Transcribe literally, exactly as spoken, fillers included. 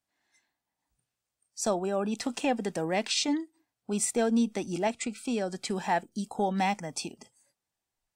So we already took care of the direction. We still need the electric field to have equal magnitude.